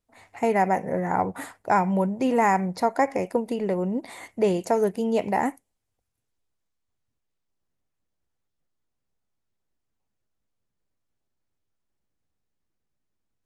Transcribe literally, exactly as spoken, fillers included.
hay là bạn là à, muốn đi làm cho các cái công ty lớn để trau dồi kinh nghiệm đã?